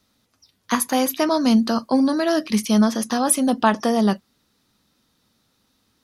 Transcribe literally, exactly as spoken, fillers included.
Hasta este momento, un número de cristianos estaba haciendo parte de la comunidad.